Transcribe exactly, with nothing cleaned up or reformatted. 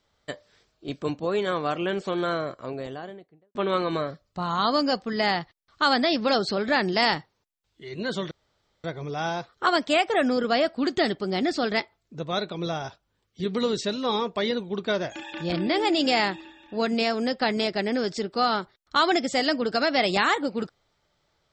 இப்ப போய் நான் வரலன்னு சொன்னா அவங்க எல்லாரும் என்ன கிண்டல் பண்ணுவாங்கம்மா. பாவங்க புள்ள, அவன் தான் இவ்வளவு சொல்றான்ல. என்ன சொல்ற கமலா? அவன் கேக்குற நூறு ரூபாய குடுத்து அனுப்புங்கன்னு சொல்றேன். இந்த பாரு கமலா, இவ்வளவு செல்லம் பையனுக்கு கொடுக்காத. என்னங்க நீங்க ஒன்னே ஒண்ணு கண்ணே கண்ணுன்னு வச்சிருக்கோம், அவனுக்கு செல்லம் கொடுக்காம வேற யாருக்கு கொடுக்க?